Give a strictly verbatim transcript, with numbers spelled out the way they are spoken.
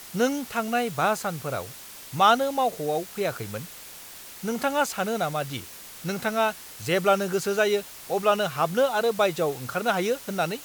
नों थांनाय बा सानफोराव मानो मावख'आव फैयाखैमोन? नोंथाङा सानो नामा दि नोंथाङा जेब्लानो गोसो जायो अब्लानो हाबनो आरो बायजोआव ओंखारनो हायो होन्नानै?